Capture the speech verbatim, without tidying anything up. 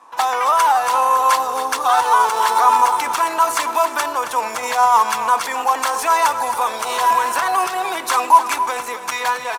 Kama ukipenda usipopenda utumia, mnapingwa na zio ya kuvamia. Mwenzenu mimi changu kipenzi pia.